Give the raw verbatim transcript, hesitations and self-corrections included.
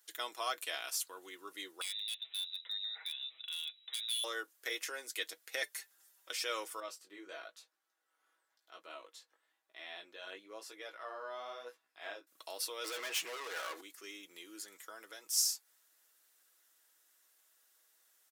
Come podcast, where we review. Our patrons get to pick a show for us to do that about, and uh, you also get our, uh, ad, also as I mentioned earlier, our weekly news and current events.